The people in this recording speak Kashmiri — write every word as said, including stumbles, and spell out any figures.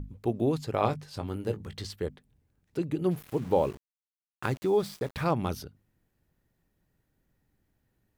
بہٕ گوس راتھ سمندر بٔٹھس پیٹھ تہٕ گِندُم فٹ بال۔ اتہِ اوس سیٹھاہ مزٕ۔